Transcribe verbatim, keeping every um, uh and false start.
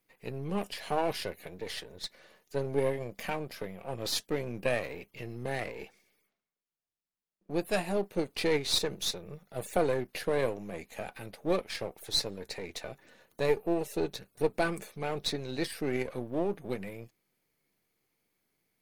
in much harsher conditions than we are encountering on a spring day in May. With the help of Jay Simpson, a fellow trail maker and workshop facilitator, they authored the Banff Mountain Literary Award-winning